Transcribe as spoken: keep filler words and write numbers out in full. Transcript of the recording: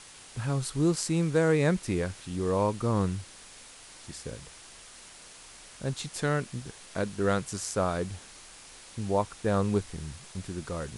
"The house will seem very empty after you are all gone," she said. And she turned at Durrance's side and walked down with him into the garden.